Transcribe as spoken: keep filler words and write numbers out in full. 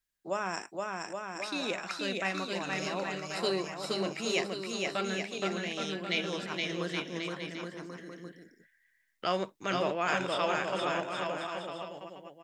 ว่าว่าว่าพี่อ่ะเคยไปมาก่อนแล้วคือคือเหมือนพี่อ่ะเหมือนพี่อ่ะตอนนั้นพี่ดูในในโทรศัพท์ในมือถือในมือถือในมือถือเรามันบอกว่าเขาเขาเขา